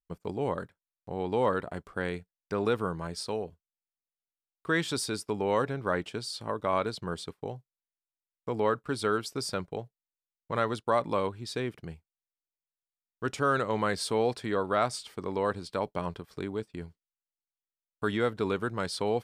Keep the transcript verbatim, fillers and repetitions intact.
with the Lord. O Lord, I pray, deliver my soul. Gracious is the Lord and righteous, our God is merciful. The Lord preserves the simple. When I was brought low, he saved me. Return, O my soul, to your rest, for the Lord has dealt bountifully with you. For you have delivered my soul